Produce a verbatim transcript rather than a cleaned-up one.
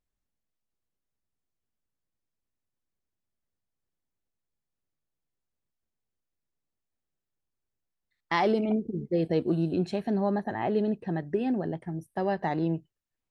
اقل منك ازاي؟ طيب قولي لي، انت شايفه ان هو مثلا اقل منك كماديا ولا كمستوى تعليمي؟